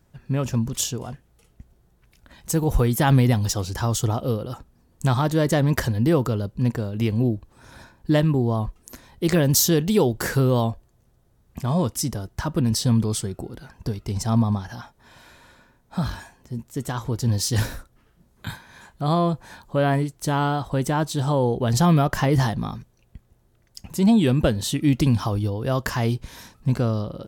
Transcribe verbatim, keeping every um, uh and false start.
没有全部吃完。结果回家没两个小时，他又说他饿了，然后他就在家里面啃了六个了那个莲雾，莲雾哦，一个人吃了六颗哦。然后我记得他不能吃那么多水果的，对，等一下要骂骂他。啊，这这家伙真的是。然后回来家回家之后，晚上我们要开台嘛。今天原本是预定好有要开那个